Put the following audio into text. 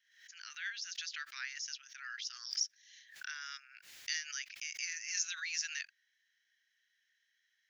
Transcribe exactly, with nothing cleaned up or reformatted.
and others. It's just our biases within ourselves. Um, and like, it, it is the reason that